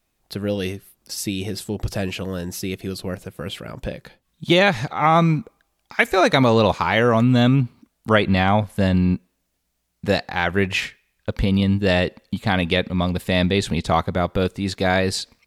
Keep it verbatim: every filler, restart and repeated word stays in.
to really see his full potential and see if he was worth a first round pick. Yeah, um, I feel like I'm a little higher on them right now than the average opinion that you kind of get among the fan base when you talk about both these guys.